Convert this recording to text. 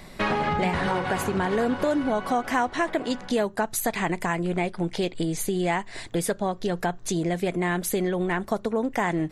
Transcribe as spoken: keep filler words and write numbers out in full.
และเฮาก็สิมาเริ่มต้นหัวข้อข่าวภาคดําอิฐเกี่ยวกับสถานการณ์อยู่ในของเขตเอเชียโดยเฉพาะเกี่ยวกับจีนและเวียดนามเซ็นลงนามข้อตกลงกัน